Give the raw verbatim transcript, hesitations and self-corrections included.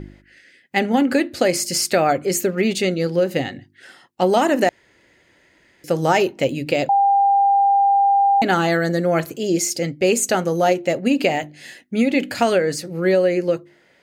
And one good place to start is the region you live in. A lot of that, the light that you get. And I are in the Northeast, and based on the light that we get, muted colors really look